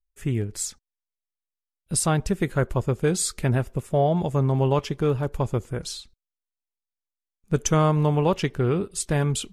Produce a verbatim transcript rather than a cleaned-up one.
fields. A scientific hypothesis can have the form of a nomological hypothesis. The term nomological stems